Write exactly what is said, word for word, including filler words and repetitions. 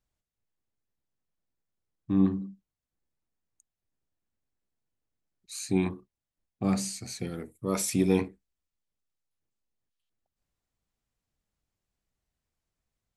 Hum, sim. Nossa senhora, vacila, hein?